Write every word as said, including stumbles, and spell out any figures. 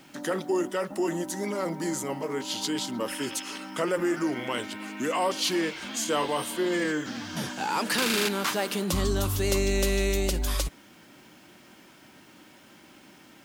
Can't boy, can't boy, you think I'm busy, I'm about registration, but fit. Calabelung, manje. We out here, Savafair. I'm coming up like an elevator.